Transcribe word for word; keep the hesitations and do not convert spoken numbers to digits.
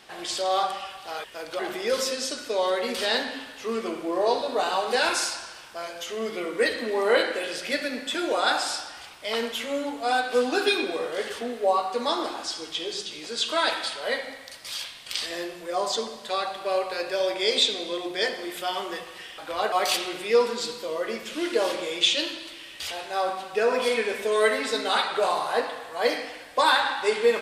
We saw uh, God reveals his authority then through the world around us, uh, through the written word that is given to us, and through uh, the living word who walked among us, which is Jesus Christ, right? And we also talked about uh, delegation a little bit. We found that God can reveal his authority through delegation. Uh, now, delegated authorities are not God, right? But they've been